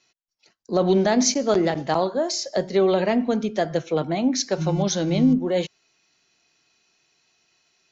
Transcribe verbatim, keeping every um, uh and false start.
L'abundància del llac d'algues atreu la gran quantitat de flamencs que famosament voregen.